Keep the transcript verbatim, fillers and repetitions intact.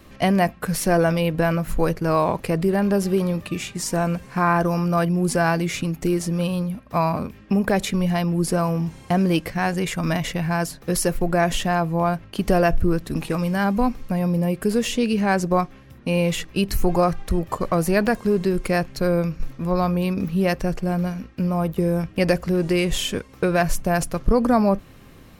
Ennek szellemében folyt le a keddi rendezvényünk is, hiszen három nagy muzeális intézmény, a Munkácsi Mihály Múzeum, Emlékház és a Meseház összefogásával kitelepültünk Jaminába, a Jaminai Közösségi Házba, és itt fogadtuk az érdeklődőket, valami hihetetlen nagy érdeklődés övezte ezt a programot.